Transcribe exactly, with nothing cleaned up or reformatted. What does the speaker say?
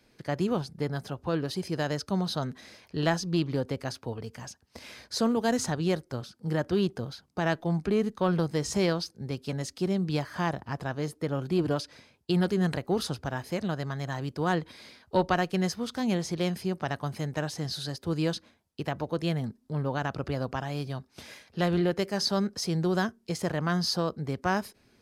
de nuestros pueblos y ciudades, como son las bibliotecas públicas. Son lugares abiertos, gratuitos, para cumplir con los deseos de quienes quieren viajar a través de los libros y no tienen recursos para hacerlo de manera habitual, o para quienes buscan el silencio para concentrarse en sus estudios y tampoco tienen un lugar apropiado para ello. Las bibliotecas son, sin duda, ese remanso de paz